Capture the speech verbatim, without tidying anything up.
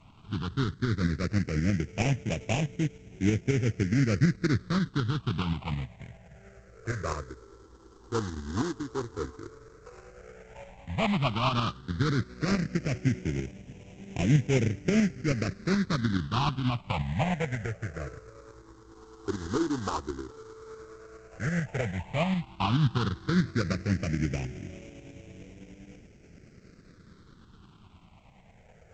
Se você esteja nos acompanhando passo a passo e esteja seguindo as instruções que recebemos também. Cuidado. São muito importantes. Vamos agora ver o quarto capítulo. A importância da contabilidade na tomada de decisão. Primeiro módulo. Introdução à importância da contabilidade.